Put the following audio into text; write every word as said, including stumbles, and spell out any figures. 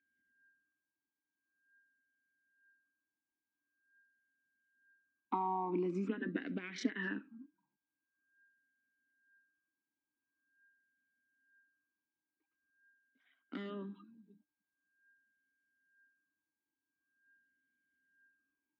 آه، لذيذة أنا ب باعشقها. آه.